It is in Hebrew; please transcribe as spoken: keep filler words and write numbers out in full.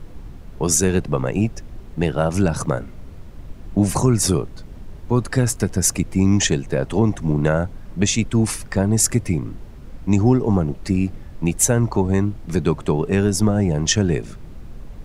עוזרת במאית מירב לחמן. ובכל זאת, פודקאסט התסקיטים של תיאטרון תמונה בשיתוף כאן הסקטים. ניהול אומנותי ניצן כהן ודוקטור ארז מעיין שלב.